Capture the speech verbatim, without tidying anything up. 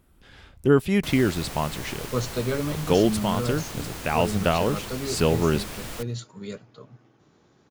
There are a few tiers of sponsorship. A gold sponsor is one thousand dollars, silver is